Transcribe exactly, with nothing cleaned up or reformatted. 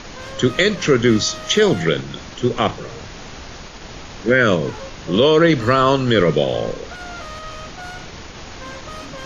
to introduce children to opera. Well, Laurie Brown Mirabal.